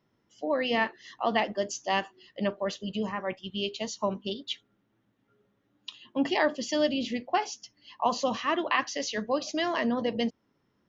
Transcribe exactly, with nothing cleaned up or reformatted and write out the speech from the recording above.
Euphoria, all that good stuff. And of course, we do have our D V H S homepage. Okay, our facilities request. Also, how to access your voicemail. I know there have been